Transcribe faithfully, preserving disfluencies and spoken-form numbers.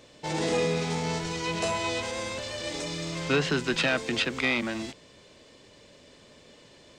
This is the championship game, and